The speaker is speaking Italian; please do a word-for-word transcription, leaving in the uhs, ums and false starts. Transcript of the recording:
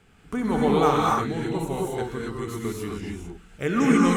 Primo collante molto forte è proprio questo Gesù. E lui non